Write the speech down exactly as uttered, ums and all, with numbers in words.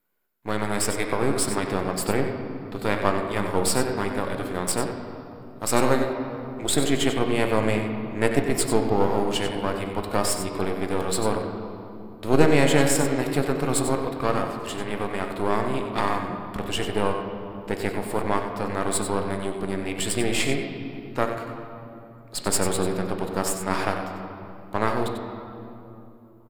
Moje jméno je Sergej Pavliuk, jsem majitelem Navzdory. Toto je pan Jan Housek, majitel Edufinance. A zároveň musím říct, že pro mě je velmi netypickou polohou, že uvádím podcast, nikoli video rozhovor. Důvodem je, že jsem nechtěl tento rozhovor odkládat, přijde mě velmi aktuální a protože video teď jako formát na rozhovor není úplně nejpříznivější, tak jsme se rozhodli tento podcast nahrát. Pana host,